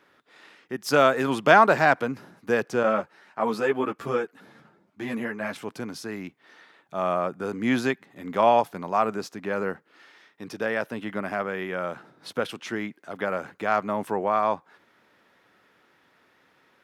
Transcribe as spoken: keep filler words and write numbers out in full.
It's uh, it was bound to happen that uh, I was able to put, being here in Nashville, Tennessee, uh, the music and golf and a lot of this together. And today I think you're going to have a uh, special treat. I've got a guy I've known for a while.